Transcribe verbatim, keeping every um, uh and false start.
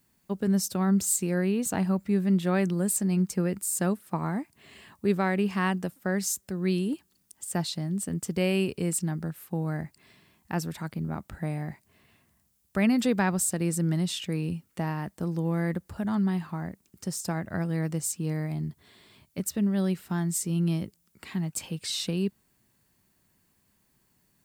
Open the Storm series. I hope you've enjoyed listening to it so far. We've already had the first three sessions, and today is number four as we're talking about prayer. Brain Injury Bible Study is a ministry that the Lord put on my heart to start earlier this year, and it's been really fun seeing it kind of take shape.